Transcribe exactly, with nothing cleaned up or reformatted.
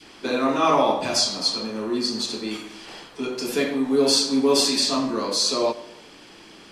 But I'm not all pessimist. I mean, there are reasons to be to, to think we will we will see some growth. So.